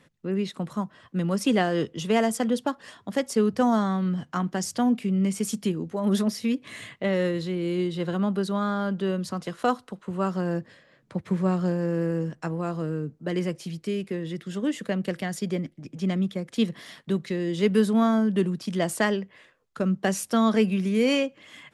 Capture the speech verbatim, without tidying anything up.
Oui, oui, je comprends. Mais moi aussi, là, euh, je vais à la salle de sport. En fait, c'est autant un, un passe-temps qu'une nécessité au point où j'en suis. Euh, j'ai, j'ai vraiment besoin de me sentir forte pour pouvoir, euh, pour pouvoir euh, avoir euh, bah, les activités que j'ai toujours eues. Je suis quand même quelqu'un assez dyna- dynamique et active. Donc, euh, j'ai besoin de l'outil de la salle comme passe-temps régulier.